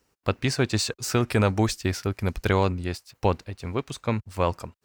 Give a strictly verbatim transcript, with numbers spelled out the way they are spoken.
Подписывайтесь, ссылки на Boosty и ссылки на Patreon есть под этим выпуском. Welcome!